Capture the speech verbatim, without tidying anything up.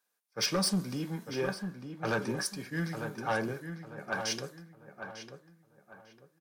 Verschlossen blieben ihr allerdings die hügeligen Teile der Altstadt.